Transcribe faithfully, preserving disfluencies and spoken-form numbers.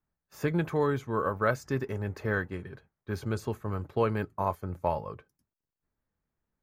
Signatories were arrested and interrogated; dismissal from employment often followed.